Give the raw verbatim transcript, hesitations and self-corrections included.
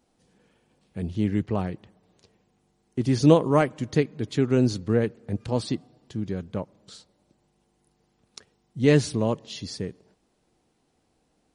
And he replied, "It is not right to take the children's bread and toss it to their dogs." "Yes, Lord," she said.